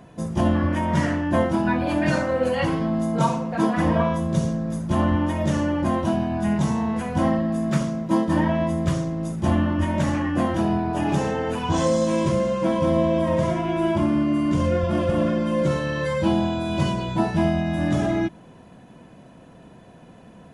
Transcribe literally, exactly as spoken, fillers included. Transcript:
ตอนนี้ไม่ต้องดูเลยนะลองจำได้ไหม